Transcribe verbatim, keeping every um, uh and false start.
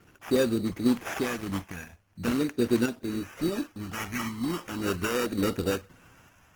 Chers auditrices, chers auditeurs, dans notre précédente émission, nous avons mis en exergue notre